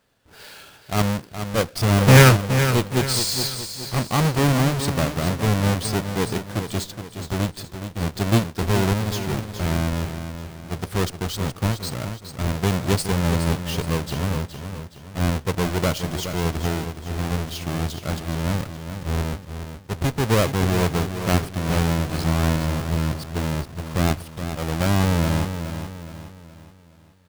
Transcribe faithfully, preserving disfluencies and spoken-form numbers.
Um, but um, yeah, yeah, it, it's, I'm, I'm very nervous about that. I'm very nervous that, that it could just, just delete, you know, delete the whole industry. Um, with the first person that cracks that. Um, then, yes, they may take shitloads of money, um, but they would actually destroy the whole, the whole industry as, as we know it. Um, the people that out there who are the craft and learning design and it's been the craft all along.